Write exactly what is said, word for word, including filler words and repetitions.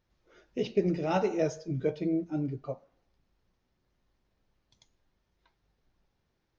Ich bin gerade erst in Göttingen angekommen